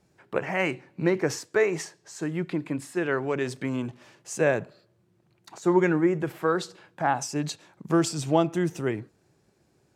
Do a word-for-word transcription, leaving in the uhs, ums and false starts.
But hey, make a space so you can consider what is being said. So we're going to read the first passage, verses one through three.